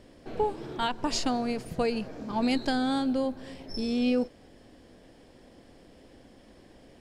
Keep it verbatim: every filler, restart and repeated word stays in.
A paixão foi aumentando e o